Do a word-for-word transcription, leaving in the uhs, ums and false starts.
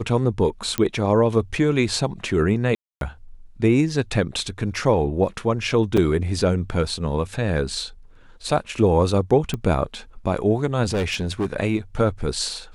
on the books which are of a purely sumptuary nature. These attempt to control what one shall do in his own personal affairs. Such laws are brought about by organizations with a purpose.